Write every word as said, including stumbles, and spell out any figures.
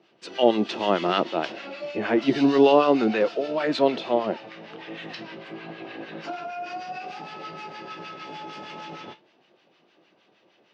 on time, aren't they? You know, you can rely on them. They're always on time.